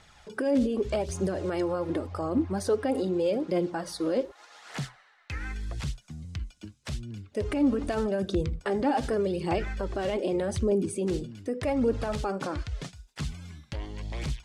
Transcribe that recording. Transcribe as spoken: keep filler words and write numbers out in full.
Buka link apps dot my wow dot com, masukkan email dan password. Tekan butang login. Anda akan melihat paparan announcement di sini. Tekan butang pangkah.